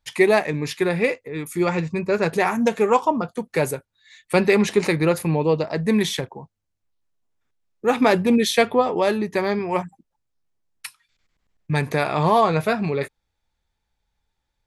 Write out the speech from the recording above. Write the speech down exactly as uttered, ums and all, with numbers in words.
المشكله المشكله اهي، في واحد اتنين تلاته هتلاقي عندك الرقم مكتوب كذا. فانت ايه مشكلتك دلوقتي في الموضوع ده؟ قدم لي الشكوى. راح مقدم لي الشكوى وقال لي تمام وراح. ما انت اه انا فاهمه لكن.